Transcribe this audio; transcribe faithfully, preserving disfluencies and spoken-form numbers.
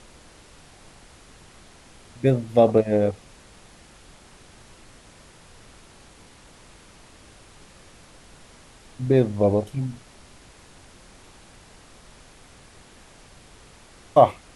بالضبط. بالضبط. صح.